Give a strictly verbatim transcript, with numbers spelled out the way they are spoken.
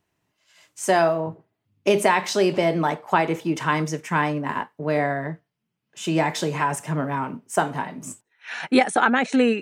So it's actually been like quite a few times of trying that where she actually has come around sometimes. Yeah, so I'm actually